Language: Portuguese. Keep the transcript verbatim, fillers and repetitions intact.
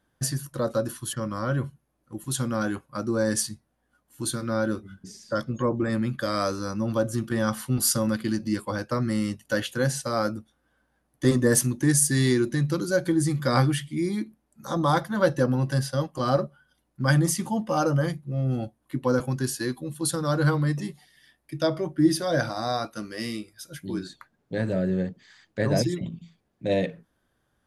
se tratar de funcionário, o funcionário adoece, o funcionário Isso. está com problema em casa, não vai desempenhar a função naquele dia corretamente, está estressado, tem décimo terceiro, tem todos aqueles encargos que a máquina vai ter a manutenção, claro, mas nem se compara, né, com o que pode acontecer com um funcionário realmente que está propício a errar também, essas coisas. Isso. Verdade, velho. Então, Verdade, se sim. É,